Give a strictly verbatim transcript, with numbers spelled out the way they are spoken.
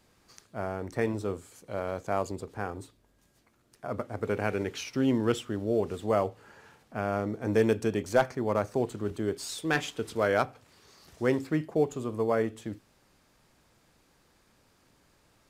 um, tens of uh, thousands of pounds, uh, but, but it had an extreme risk reward as well. Um, and then it did exactly what I thought it would do. It smashed its way up, went three quarters of the way to